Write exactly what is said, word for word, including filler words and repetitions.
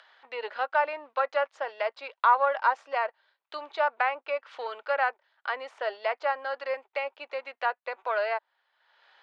दीर्घकालीन बचत सल्ल्याची आवड आसल्यार तुमच्या बँकेक फोन करात आनी सल्ल्याच्या नदरेन ते कितें दितात तें पळयात.